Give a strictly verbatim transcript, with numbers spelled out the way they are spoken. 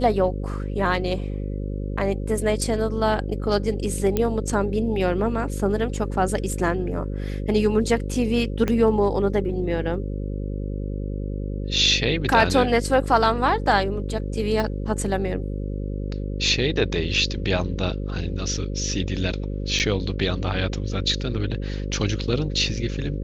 yok yani. Hani Disney Channel'la Nickelodeon izleniyor mu tam bilmiyorum ama sanırım çok fazla izlenmiyor. Hani Yumurcak T V duruyor mu onu da bilmiyorum. Şey bir Cartoon tane Network falan var da Yumurcak T V'yi hatırlamıyorum. Şey de değişti bir anda, hani nasıl C D'ler şey oldu bir anda hayatımızdan çıktı, böyle çocukların çizgi film